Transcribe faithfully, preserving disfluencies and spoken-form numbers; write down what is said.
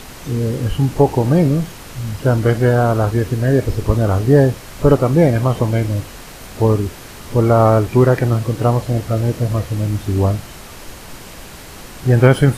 eh, es un poco menos, o sea, en vez de a las diez y media pues se pone a las diez, pero también es más o menos, por, por la altura que nos encontramos en el planeta es más o menos igual. Y entonces